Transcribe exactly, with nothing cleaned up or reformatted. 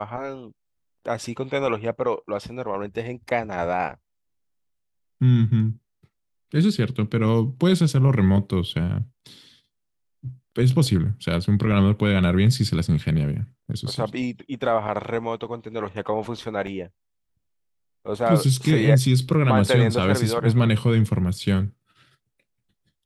trabajan así con tecnología, pero lo hacen normalmente es en Canadá. Ujú. Eso es cierto, pero puedes hacerlo remoto, o sea, es posible. O sea, si un programador puede ganar bien si se las ingenia bien. Eso O es sea, cierto. y, y trabajar remoto con tecnología, ¿cómo funcionaría? O sea, Pues es que en sería sí es programación, manteniendo ¿sabes? Es, es servidores, ¿no? manejo de información.